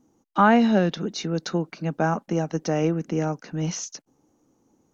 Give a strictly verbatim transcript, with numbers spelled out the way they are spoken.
I heard what you were talking about the other day with the alchemist.